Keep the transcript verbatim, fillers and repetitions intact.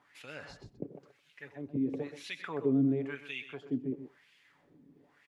first. Okay, thank you. It's Sid Cordelman, leader of the Christian People.